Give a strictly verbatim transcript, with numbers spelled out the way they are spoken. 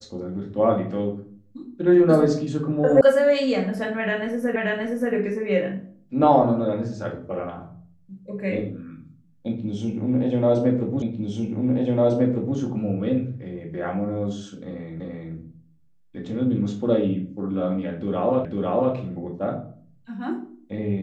cosas virtual y todo. Pero yo una vez quiso como, Nunca se veían, o sea, no era necesario, era necesario que se vieran. no, no, no era necesario para nada. Ok. Em, entonces un- ella una vez me propuso, entonces un- ella una vez me propuso como, ven, eh, veámonos, eh, eh, de hecho nos vimos por ahí, por la Avenida El Dorado, El Dorado aquí en Bogotá. Ajá.